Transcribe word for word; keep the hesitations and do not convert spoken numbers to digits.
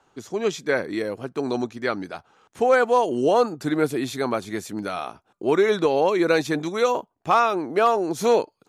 소녀시대 예, 활동 너무 기대합니다. 포에버 원 들으면서 이 시간 마치겠습니다. 월요일도 열한 시에 누구요? 박명수.